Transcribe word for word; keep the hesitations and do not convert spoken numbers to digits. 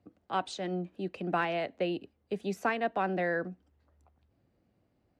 option. You can buy it. They, if you sign up on their